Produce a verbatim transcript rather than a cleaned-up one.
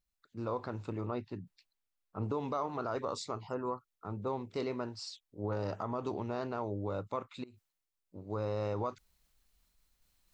اللي هو كان في اليونايتد. عندهم بقى هم لعيبة أصلا حلوة، عندهم تيليمانس وأمادو أونانا وباركلي ووات